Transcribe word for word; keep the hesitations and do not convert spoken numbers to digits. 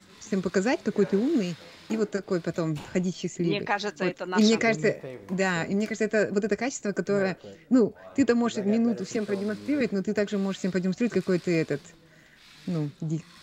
Всем показать, какой ты умный, и вот такой потом ходить Мне счастливый. кажется, Вот. это И мне наша... кажется, да, и мне кажется, это вот это качество, которое, ну, ты-то можешь минуту всем продемонстрировать, но ты также можешь всем продемонстрировать, какой ты этот, ну, ди-